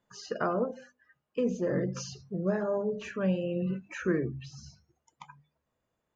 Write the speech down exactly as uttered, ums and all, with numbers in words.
of Izzard's well-trained troops.